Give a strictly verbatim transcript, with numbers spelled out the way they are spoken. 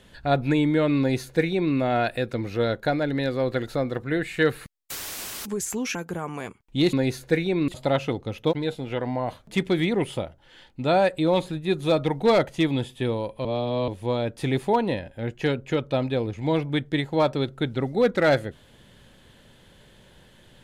одноименный стрим на этом же канале. Меня зовут Александр Плющев. Вы слушаграммы. Есть на стрим страшилка, что мессенджер Мах типа вируса, да, и он следит за другой активностью э, в телефоне. Что ты там делаешь? Может быть, перехватывает какой-то другой трафик.